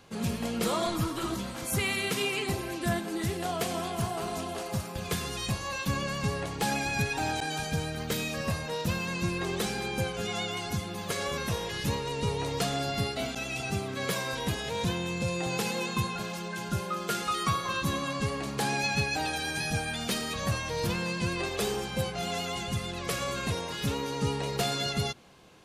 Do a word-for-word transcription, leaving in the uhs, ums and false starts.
Doldu senin dönmüyor.